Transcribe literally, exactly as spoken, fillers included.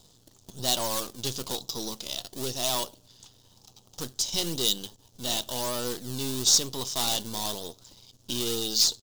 that are difficult to look at, without pretending that our new simplified model is